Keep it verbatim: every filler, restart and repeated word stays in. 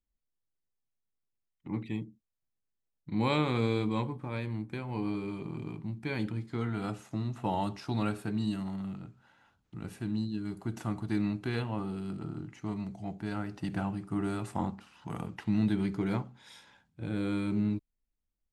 Ok. Moi, euh, bah, un peu pareil. Mon père, euh, mon père, il bricole à fond. Enfin, toujours dans la famille, hein. Dans la famille, euh, côté, enfin, côté de mon père, euh, tu vois, mon grand-père était hyper bricoleur. Enfin, tout, voilà, tout le monde est bricoleur. Euh,